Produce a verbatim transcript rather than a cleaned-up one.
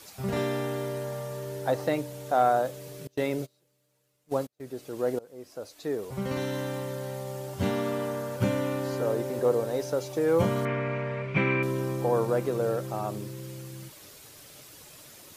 I think uh, James went to just a regular A sus two. So you can go to an A sus two or a regular um,